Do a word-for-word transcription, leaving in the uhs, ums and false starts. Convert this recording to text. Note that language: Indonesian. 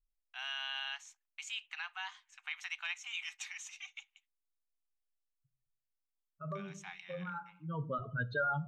eh P C kenapa supaya bisa dikoleksi gitu sih. Abang pernah nyoba baca